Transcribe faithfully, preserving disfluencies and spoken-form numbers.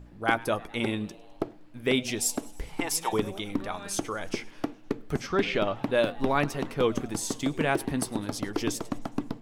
wrapped up, and they just pissed away the game down the stretch. Patricia, the Lions head coach, with his stupid-ass pencil in his ear, just